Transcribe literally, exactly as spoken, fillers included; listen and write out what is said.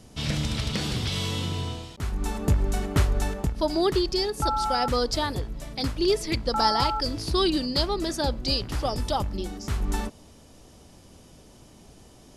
For more details, subscribe our channel and please hit the bell icon so you never miss an update from top news.